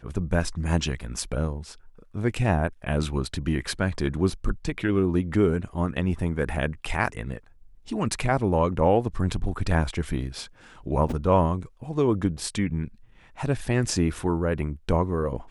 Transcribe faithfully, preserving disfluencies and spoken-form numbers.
of the best magic and spells. The cat, as was to be expected, was particularly good on anything that had cat in it. He once catalogued all the principal catastrophes, while the dog, although a good student, had a fancy for writing doggerel.